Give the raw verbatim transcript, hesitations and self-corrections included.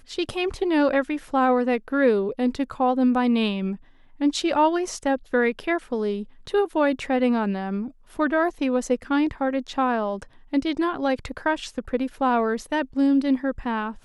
She came to know every flower that grew and to call them by name, and she always stepped very carefully to avoid treading on them, for Dorothy was a kind-hearted child and did not like to crush the pretty flowers that bloomed in her path.